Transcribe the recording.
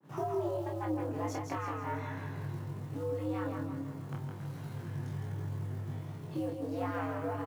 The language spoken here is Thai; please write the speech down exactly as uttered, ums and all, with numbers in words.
พรุ่งนี้เป็นวันหยุดราชการนะรู้หรือยังหยุดยาว